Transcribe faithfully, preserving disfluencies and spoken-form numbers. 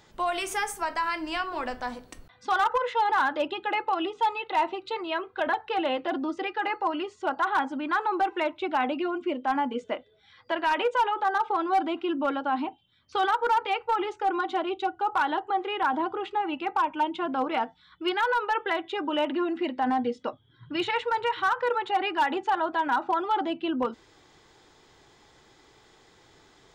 Police स्वतः नियम मोडत आहेत। सोलापूर शहरात एकीकडे पोलिसांनी ट्रॅफिकचे नियम कडक केले तर दुसरीकडे पोलीस स्वतःच विना नंबर प्लेटची गाडी घेऊन फिरताना दिसतात, तर गाडी चालवताना फोनवर देखील बोलत आहेत। सोलापुरात एक पोलीस कर्मचारी चक्क पालकमंत्री राधाकृष्ण विखे पाटलांच्या दौऱ्यात विना नंबर प्लेटची बुलेट घेऊन फिरताना दिसतो। विशेष म्हणजे हा कर्मचारी गाडी चालवताना फोनवर देखील बोलतो।